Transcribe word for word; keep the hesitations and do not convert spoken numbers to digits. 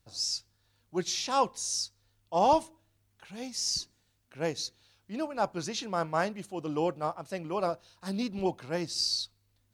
with shouts of grace, grace. You know, when I position my mind before the Lord now, I'm saying, Lord, I, I need more grace.